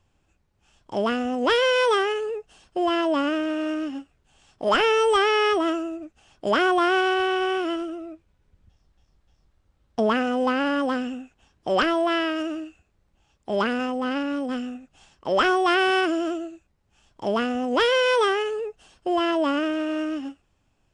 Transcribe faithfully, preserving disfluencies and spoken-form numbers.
La la la, la la, la la la, la la, la la la, la la, la la la, la la, la la la, la la.